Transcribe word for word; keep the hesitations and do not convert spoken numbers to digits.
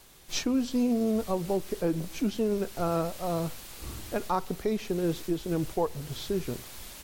Choosing a voc- uh, choosing uh, uh, an occupation is, is an important decision.